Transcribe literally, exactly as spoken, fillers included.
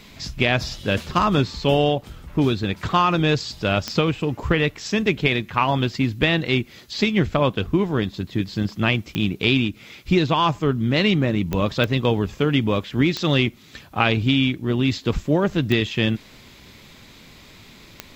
guest, uh, Thomas Sowell, who is an economist, uh, social critic, syndicated columnist. He's been a senior fellow at the Hoover Institute since nineteen eighty. He has authored many, many books, I think over thirty books. Recently, uh, he released the fourth edition